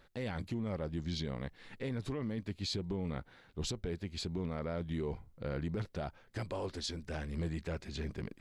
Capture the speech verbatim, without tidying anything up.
e anche una radiovisione. E naturalmente chi si abbona, lo sapete, chi si abbona a Radio eh, Libertà campa oltre cent'anni. Meditate, gente, meditate.